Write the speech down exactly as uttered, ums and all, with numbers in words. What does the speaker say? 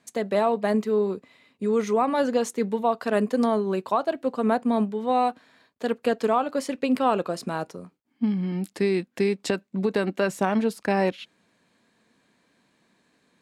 stebėjau bent jau jų užuomazgas, tai buvo karantino laikotarpiu, kuomet man buvo tarp keturiolikos ir penkiolikos metų. Mhm, tai, tai čia būtent tas amžius, ką ir